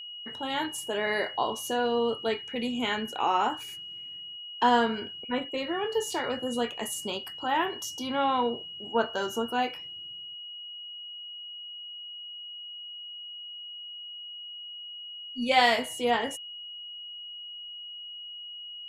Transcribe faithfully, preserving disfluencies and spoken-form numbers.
plants that are also like pretty hands off. Um, my favorite one to start with is like a snake plant. Do you know what those look like? Yes, yes.